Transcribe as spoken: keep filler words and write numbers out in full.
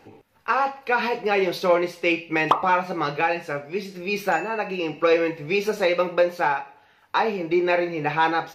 At kahit nga yung SORNA statement para sa mga galing sa visit visa na naging employment visa sa ibang bansa ay hindi na rin hinahanap